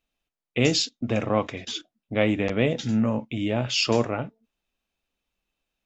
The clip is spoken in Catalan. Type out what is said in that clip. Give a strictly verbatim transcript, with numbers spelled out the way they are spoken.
És de roques, gairebé no hi ha sorra.